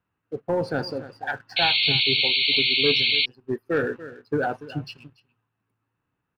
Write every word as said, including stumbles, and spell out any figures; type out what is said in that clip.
The process of attracting people to the religion is referred to as teaching.